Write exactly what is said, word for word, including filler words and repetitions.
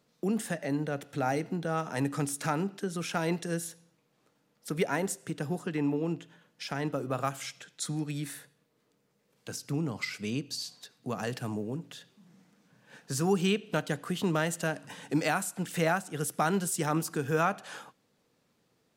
unverändert bleibender, eine Konstante, so scheint es, so wie einst Peter Huchel den Mond scheinbar überrascht zurief, dass du noch schwebst, uralter Mond. So hebt Nadja Küchenmeister im ersten Vers ihres Bandes, Sie haben es gehört,